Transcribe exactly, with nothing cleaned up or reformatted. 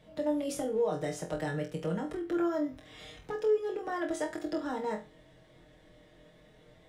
Ito ng nasal wall dahil sa paggamit nito ng pulburon. Patuloy na lumalabas ang katotohanan.